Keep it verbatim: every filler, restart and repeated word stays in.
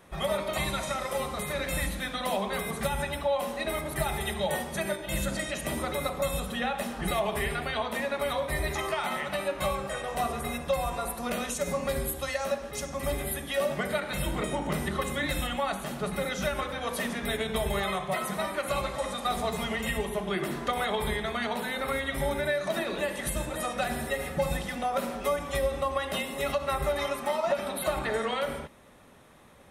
Ми вартові, наша робота стерегти сюди дорогу, не впускати нікого і не випускати нікого. Це термініша світі штука, тут просто стояти і за годинами, годинами, години чекати. Вони не то тренувались, не то нас створили, щоб ми тут стояли, щоб ми тут сиділи. Ми карти супер-пупер, і хоч ми різної масті, та стережемо дивоці від невідомої напасті. Нам казали, кожен з нас важливий і особливий, то ми годинами, годинами і нікуди не ходили. Ніяких супер завдань, ніяких подвигів нових, ну ні одноманітні, однакові розмови. Як тут стати героєм?